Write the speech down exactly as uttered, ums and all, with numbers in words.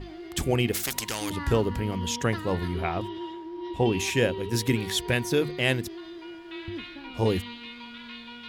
twenty to fifty dollars a pill, depending on the strength level you have. Holy shit, like this is getting expensive, and it's holy